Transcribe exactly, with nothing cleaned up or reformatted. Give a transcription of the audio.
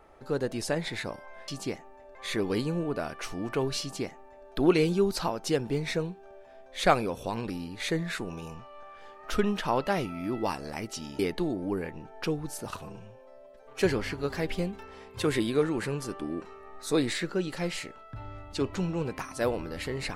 歌的第三十首西涧是韦应物的滁州西涧。独怜幽草涧边生，上有黄鹂深树鸣。春潮带雨晚来急，野渡无人舟自横。这首诗歌开篇就是一个入声字读，所以诗歌一开始就重重地打在我们的身上。